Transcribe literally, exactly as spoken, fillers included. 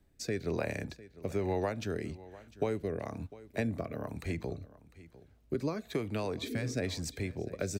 the land of the Wurundjeri, Woiwurrung and Bunurong people. We'd like to acknowledge First Nations people as the